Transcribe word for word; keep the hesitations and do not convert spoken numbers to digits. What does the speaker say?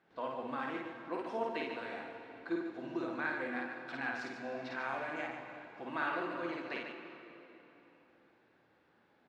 ตอนผมมานี่รถโคตรติดเลยอ่ะคือผมเบื่อมากเลยนะขนาดสิบโมงเช้าแล้วเนี่ยผมมารถมันก็ยังติด